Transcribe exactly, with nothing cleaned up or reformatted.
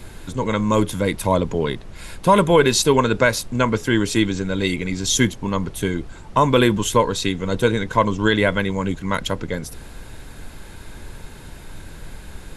It's not going to motivate Tyler Boyd. Tyler Boyd is still one of the best number three receivers in the league, and he's a suitable number two. Unbelievable slot receiver, and I don't think the Cardinals really have anyone who can match up against him.